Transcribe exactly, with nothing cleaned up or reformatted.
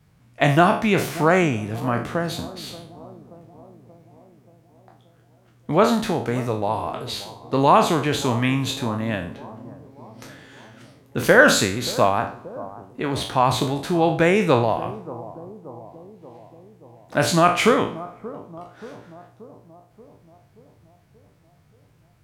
and not be afraid of my presence. It wasn't to obey the laws. The laws were just a means to an end. The Pharisees thought it was possible to obey the law. That's not true.